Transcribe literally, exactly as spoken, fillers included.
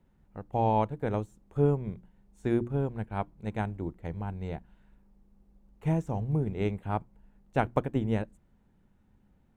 พอถ้าเกิดเราเพิ่มซื้อเพิ่มนะครับในการดูดไขมันเนี่ยแค่ สองหมื่น เองครับจากปกติเนี่ย